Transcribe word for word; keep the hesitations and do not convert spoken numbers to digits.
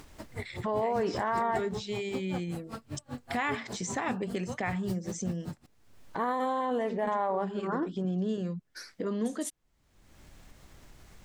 A Foi. gente Ah, andou de kart, sabe? Aqueles carrinhos assim, ah, tipo de legal. corrida Aham. pequenininho. Eu nunca